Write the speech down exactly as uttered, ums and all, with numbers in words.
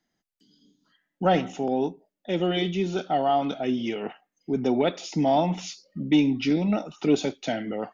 Rainfall averages around a year, with the wettest months being June through September.